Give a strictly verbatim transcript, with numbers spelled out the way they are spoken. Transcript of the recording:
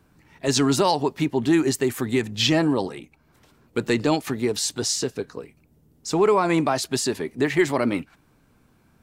As a result, what people do is they forgive generally, but they don't forgive specifically. So what do I mean by specific? There, here's what I mean.